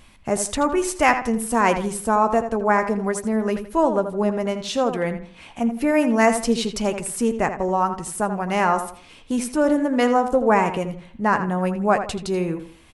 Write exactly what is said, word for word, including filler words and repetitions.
As Toby stepped inside, he saw that the wagon was nearly full of women and children, and fearing lest he should take a seat that belonged to someone else, he stood in the middle of the wagon, not knowing what to do.